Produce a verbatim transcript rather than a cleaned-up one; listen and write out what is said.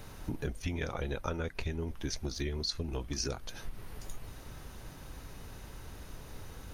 empfing er eine Anerkennung des Museums von Novi Sad.